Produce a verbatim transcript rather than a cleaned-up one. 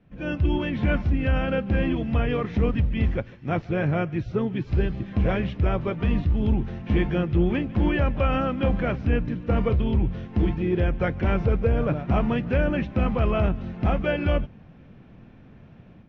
Em Jaciara dei o maior show de pica. Na Serra de São Vicente já estava bem escuro. Chegando em Cuiabá meu cacete estava duro. Fui direto à casa dela, a mãe dela estava lá. A velhota